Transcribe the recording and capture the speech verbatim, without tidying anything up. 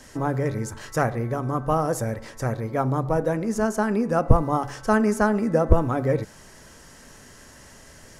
Magari sari gama pa sari sari gama pa da ni sa sa ni da pa ma sa ni sa ni da pa magari